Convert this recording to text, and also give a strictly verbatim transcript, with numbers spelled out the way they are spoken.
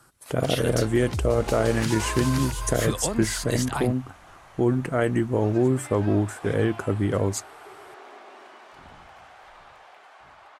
Daher wird dort eine Geschwindigkeitsbeschränkung und ein Überholverbot für Lkw ausgeführt.